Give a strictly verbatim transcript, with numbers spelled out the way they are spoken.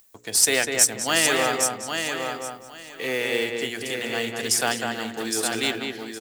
lo que sea, que se mueva, se mueva, eh, que ellos tienen ahí tres años y no han podido salir.